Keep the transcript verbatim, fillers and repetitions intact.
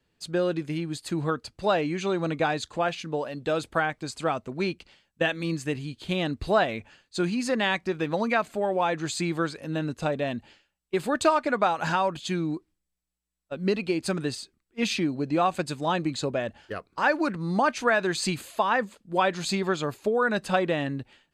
possibility that he was too hurt to play. Usually when a guy's questionable and does practice throughout the week, that means that he can play. So he's inactive. They've only got four wide receivers and then the tight end. If we're talking about how to mitigate some of this issue with the offensive line being so bad, yep. I would much rather see five wide receivers or four and a tight end